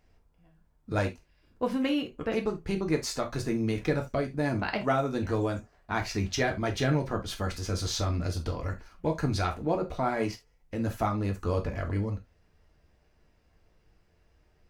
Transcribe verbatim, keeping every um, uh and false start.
Yeah. Like, well, for me, but people people get stuck because they make it about them I, rather than going, actually, ge- my general purpose first is as a son, as a daughter. What comes after? What applies in the family of God to everyone?